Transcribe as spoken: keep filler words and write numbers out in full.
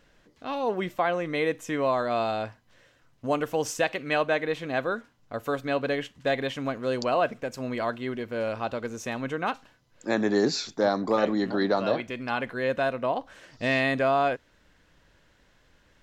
Oh, we finally made it to our uh, wonderful second mailbag edition ever. Our first mailbag edition went really well. I think that's when we argued if a hot dog is a sandwich or not. And it is. I'm glad okay. we agreed on that. We did not agree at that at all. And uh,